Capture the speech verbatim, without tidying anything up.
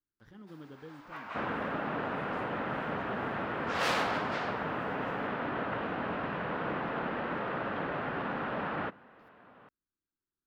לכן הוא גם מדבר איתנו.